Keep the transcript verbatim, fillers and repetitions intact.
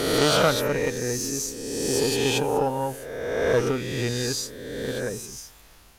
transfer heterogenesis is a form of heterogeneous matrices.